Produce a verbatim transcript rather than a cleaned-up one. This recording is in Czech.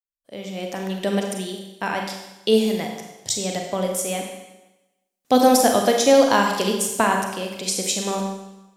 že je tam někdo mrtvý a ať i hned přijede policie. Potom se otočil a chtěl jít zpátky, když si všiml,